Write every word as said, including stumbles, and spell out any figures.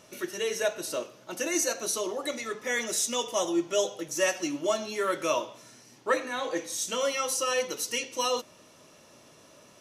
For today's episode. On today's episode, we're going to be repairing the snowplow that we built exactly one year ago. Right now, it's snowing outside, the state plows